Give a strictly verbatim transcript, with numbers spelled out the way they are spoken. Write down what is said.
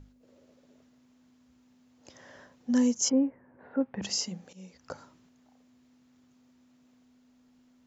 найти суперсемейка